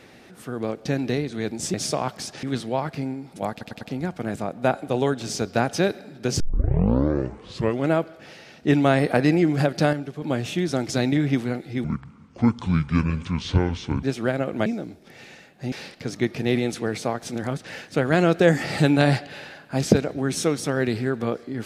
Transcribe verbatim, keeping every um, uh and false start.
For about ten days, we hadn't seen socks. He was walking, walking, walking up, and I thought, that the Lord just said, that's it. This. So I went up in my, I didn't even have time to put my shoes on because I knew he would, he would quickly get into his house. I just ran out and I seen them because good Canadians wear socks in their house. So I ran out there, and I, I said, we're so sorry to hear about your